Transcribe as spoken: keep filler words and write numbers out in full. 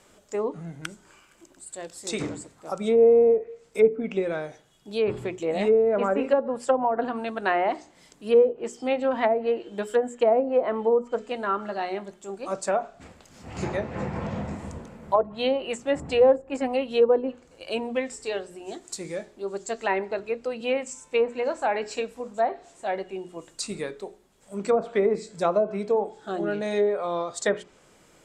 सकते हो, उस टाइप से कर सकते हो। अब ये एट फीट ले रहा है, ये एट फीट ले रहा है। इसी का दूसरा मॉडल हमने बनाया है। ये इसमें जो है ये डिफरेंस क्या है, ये एम्बोज करके नाम लगाए हैं बच्चों के। अच्छा ठीक है। और ये इसमें स्टेयर्स की जगह ये वाली इनबिल्ट स्टेयर्स दी हैं, ठीक है, जो बच्चा क्लाइंब करके, तो ये स्पेस लेगा साढ़े छः फुट बाय साढ़े तीन फुट। ठीक है, तो उनके पास स्पेस ज़्यादा थी तो हाँ उन्होंने स्टेप्स